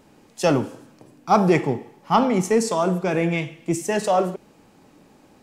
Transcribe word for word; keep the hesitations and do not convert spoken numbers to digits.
चलो अब देखो हम इसे सॉल्व करेंगे, किससे सॉल्व